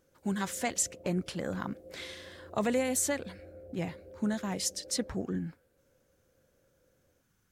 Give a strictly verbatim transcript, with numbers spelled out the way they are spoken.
Hun har falsk anklaget ham. Og Valeria selv, ja, hun er rejst til Polen.